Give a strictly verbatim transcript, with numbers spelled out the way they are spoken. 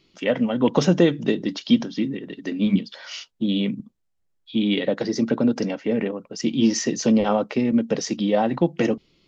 infierno, algo, cosas de, de, de chiquitos, ¿sí? De, de, de niños. Y, y era casi siempre cuando tenía fiebre o algo así. Y se, soñaba que me perseguía algo, pero